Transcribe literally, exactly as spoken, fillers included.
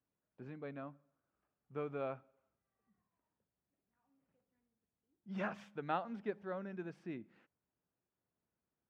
Does anybody know? Though the Yes, the mountains get thrown into the sea.